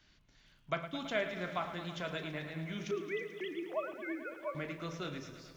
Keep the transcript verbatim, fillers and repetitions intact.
But two charities have partnered each other in an unusual medical services.